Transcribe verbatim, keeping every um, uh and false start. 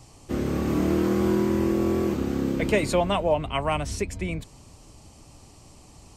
Okay, so on that one, I ran a sixteen